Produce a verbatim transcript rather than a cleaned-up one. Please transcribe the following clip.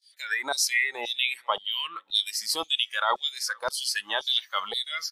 Cadena C N N en español, la decisión de Nicaragua de sacar su señal de las cableras